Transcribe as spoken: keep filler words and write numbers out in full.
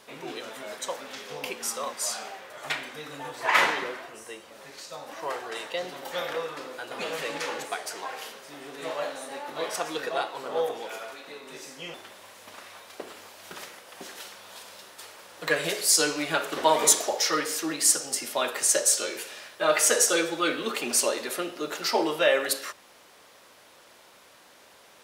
brought in from the top kickstarts. Reopen the primary again, and the whole thing comes back to life. Let's have a look at that on another model. Okay, here, so we have the Barbos Quattro three seventy-five cassette stove. Now, a cassette stove, although looking slightly different, the controller there is